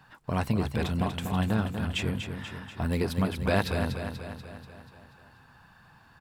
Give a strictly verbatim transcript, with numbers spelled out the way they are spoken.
Well, I think it's better not to find out, don't you? I think it's much better